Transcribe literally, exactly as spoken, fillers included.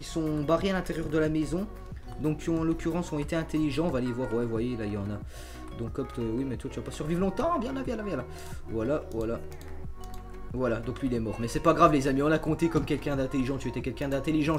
qui sont barrés à l'intérieur de la maison. Donc qui en l'occurrence ont été intelligents. On va les voir, ouais, vous voyez, là il y en a. Donc hop, euh, oui mais toi tu vas pas survivre longtemps. Viens là, viens là, viens là. Voilà, voilà. Voilà, donc lui il est mort. Mais c'est pas grave les amis, on l'a compté comme quelqu'un d'intelligent. Tu étais quelqu'un d'intelligent.